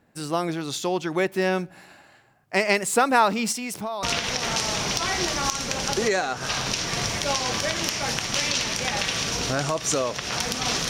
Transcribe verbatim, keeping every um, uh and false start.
as long as there's a soldier with him. And, and somehow he sees Paul. Yeah. So Brittany starts praying, I guess. I hope so.